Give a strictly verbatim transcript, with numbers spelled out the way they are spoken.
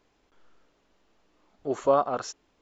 уфа арсенал